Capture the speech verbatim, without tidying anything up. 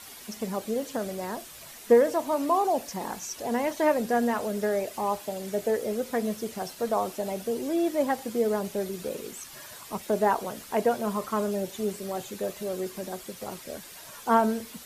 This can help you determine that. There is a hormonal test, and I actually haven't done that one very often, but there is a pregnancy test for dogs, and I believe they have to be around thirty days uh, for that one. I don't know how commonly it's used unless you go to a reproductive doctor. Um,